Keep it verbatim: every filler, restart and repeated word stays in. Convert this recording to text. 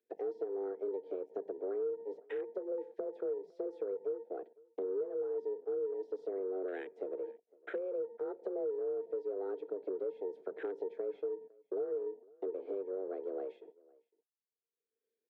S M R indicates that the brain is actively filtering sensory input and minimizing unnecessary motor activity, creating optimal neurophysiological conditions for concentration, learning, and behavioral regulation.